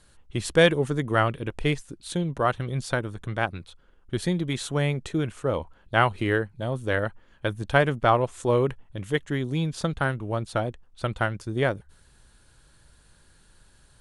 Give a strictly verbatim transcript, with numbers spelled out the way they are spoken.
He sped over the ground at a pace that soon brought him in sight of the combatants, who seemed to be swaying to and fro, now here, now there, as the tide of battle flowed, and victory leaned sometimes to one side, sometimes to the other.